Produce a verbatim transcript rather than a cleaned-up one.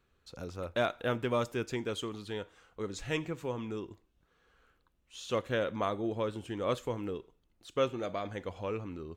Så, altså. Ja, jamen, det var også det, jeg tænkte, da jeg så, så tænker okay, hvis han kan få ham ned, så kan Marco højst sandsynligt også få ham ned. Spørgsmålet er bare, om han kan holde ham nede.